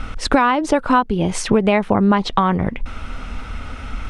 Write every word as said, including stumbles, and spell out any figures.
Scribes or copyists were therefore much honored.